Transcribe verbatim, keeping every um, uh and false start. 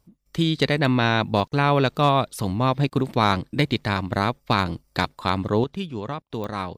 ที่จะได้นำมาบอกเล่าแล้วก็ส่งมอบให้คุณผู้ฟังได้ติดตามรับฟังกับความรู้ที่อยู่รอบตัวเรา